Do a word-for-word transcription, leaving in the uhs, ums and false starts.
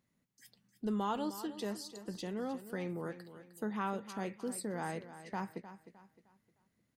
The models suggest a general framework for how triglyceride trafficking works.